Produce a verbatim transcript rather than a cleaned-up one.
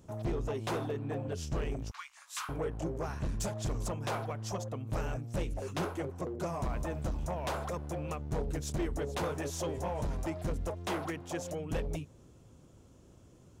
Feels a healing in a strange way. Somewhere do I touch them, somehow I trust them. Find faith, looking for God in the heart, up in my broken spirit. But it's so hard because the fear, it just won't let me